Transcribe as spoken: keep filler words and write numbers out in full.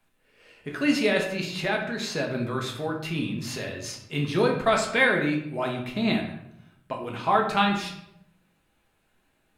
Ecclesiastes chapter seven verse fourteen says, "Enjoy prosperity while you can, but when hard times